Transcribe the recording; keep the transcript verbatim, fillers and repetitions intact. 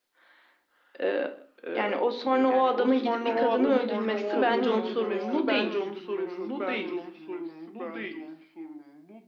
Ee, yani o sonra yani o adamın gidip bir kadını öldürmesi bence onun sorumluluğu değil.